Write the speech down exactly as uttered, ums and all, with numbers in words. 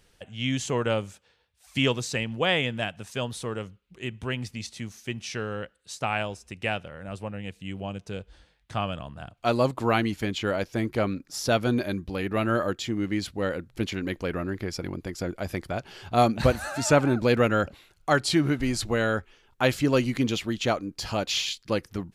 you sort of feel the same way in that the film sort of, it brings these two Fincher styles together. And I was wondering if you wanted to comment on that. I love grimy Fincher. I think um, Seven and Blade Runner are two movies where Fincher didn't make Blade Runner, in case anyone thinks I, I think that. Um, but Seven and Blade Runner are two movies where I feel like you can just reach out and touch like the